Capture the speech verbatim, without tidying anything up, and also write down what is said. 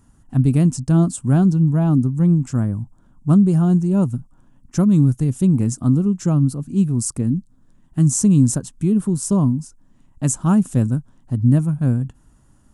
and began to dance round and round the ring trail, one behind the other, drumming with their fingers on little drums of eagle skin, and singing such beautiful songs as High Feather had never heard.